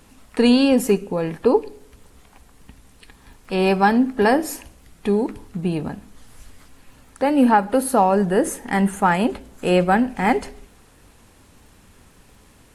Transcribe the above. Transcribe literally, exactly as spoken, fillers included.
three is equal to a one plus two b one. Then you have to solve this and find a one and